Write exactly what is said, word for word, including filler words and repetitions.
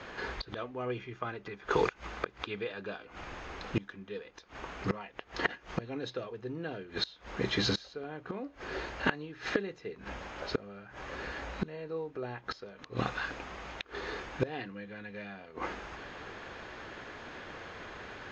So don't worry if you find it difficult, but give it a go. You can do it. Right, we're going to start with the nose, which is a circle, and you fill it in. So a little black circle like that. Then we're going to go